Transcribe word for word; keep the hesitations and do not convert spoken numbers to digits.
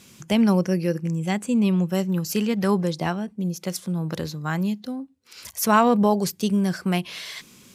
Те много други организации, неимоверни усилия да убеждават Министерство на образованието. Слава Богу, стигнахме